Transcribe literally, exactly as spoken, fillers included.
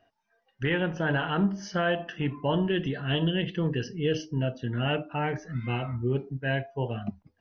Während seiner Amtszeit trieb Bonde die Einrichtung des ersten Nationalparks in Baden-Württemberg voran.